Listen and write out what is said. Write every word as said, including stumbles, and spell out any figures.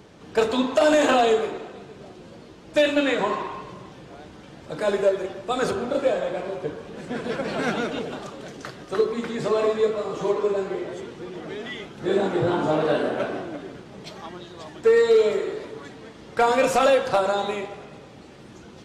करतूतां ने हराए ने, तीन ने हुण अकाली दल दे भावें स्कूटर ते आया कर उत्थे चलो तीजी सवारी भी आपां छोड़ दे देंगे दे देंगे राम समझ आ जाएगा। ते कांग्रेस वाले अठारह ने